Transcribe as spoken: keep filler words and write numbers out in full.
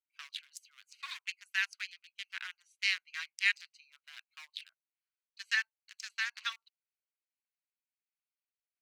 cultures through its food, because that's where you begin to understand the identity of that culture. Does that does that help?